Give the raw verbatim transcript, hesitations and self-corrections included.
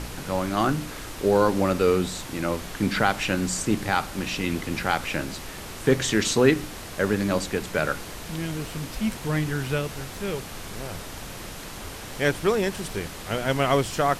going on, or one of those, you know, contraptions, C PAP machine contraptions. Fix your sleep, everything else gets better. Yeah, there's some teeth grinders out there too. Yeah. Yeah, it's really interesting. I, I mean, I was shocked